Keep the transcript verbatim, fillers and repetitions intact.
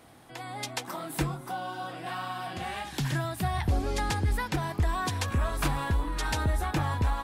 Con su cola